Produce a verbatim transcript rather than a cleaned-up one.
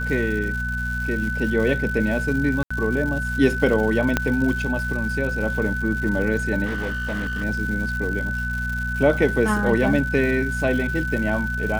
que, que, que yo veía que tenía esos mismos problemas, y es, pero obviamente mucho más pronunciados, era por ejemplo el primer Resident Evil, también tenía esos mismos problemas. Claro que pues ah, obviamente ya. Silent Hill tenía, era